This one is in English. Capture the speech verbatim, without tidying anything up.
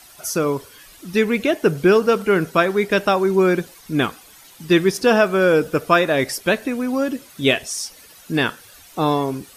So, did we get the build-up during fight week I thought we would? No. Did we still have a, the fight I expected we would? Yes. Now, um,